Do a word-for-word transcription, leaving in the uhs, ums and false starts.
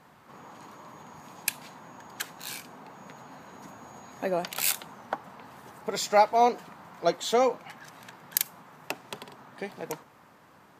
I got it. Put a strap on, like so. Okay, let go.